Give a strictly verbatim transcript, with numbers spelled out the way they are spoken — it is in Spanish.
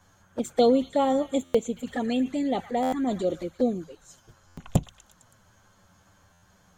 Está ubicado específicamente en la Plaza Mayor de Tumbes.